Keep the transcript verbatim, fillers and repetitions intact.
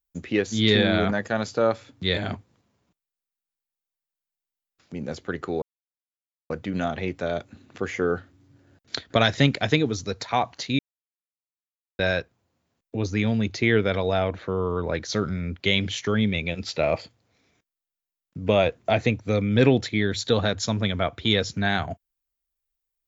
and P S two yeah. and that kind of stuff. Yeah. I mean, that's pretty cool. I do not hate that for sure. But I think I think it was the top tier that was the only tier that allowed for like certain game streaming and stuff. But I think the middle tier still had something about P S Now.